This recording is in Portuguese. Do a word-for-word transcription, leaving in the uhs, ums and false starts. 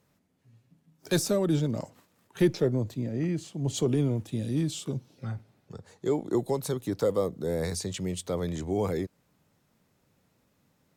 Esse é o original. Hitler não tinha isso, Mussolini não tinha isso. É. Eu, eu conto sempre que eu estava, é, recentemente estava em Lisboa, aí